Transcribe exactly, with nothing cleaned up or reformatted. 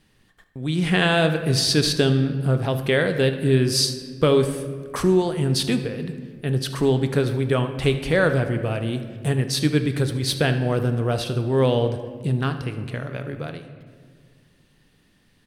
We have a system of healthcare that is both cruel and stupid, and it's cruel because we don't take care of everybody, and it's stupid because we spend more than the rest of the world in not taking care of everybody.